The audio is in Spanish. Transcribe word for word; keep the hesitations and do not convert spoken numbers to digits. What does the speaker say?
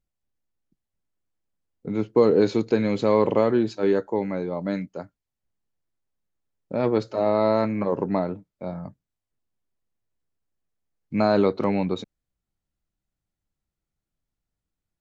Entonces por eso tenía un sabor raro y sabía como medio a menta. Ah, pues está normal. Ah, nada del otro mundo.